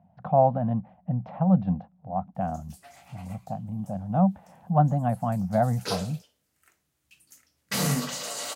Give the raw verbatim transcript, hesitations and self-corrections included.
It's called an, an intelligent lockdown. And what that means, I don't know. One thing I find very funny